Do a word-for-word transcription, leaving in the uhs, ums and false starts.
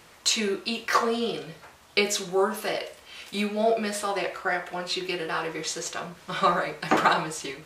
to eat clean. It's worth it. You won't miss all that crap once you get it out of your system. All right, I promise you.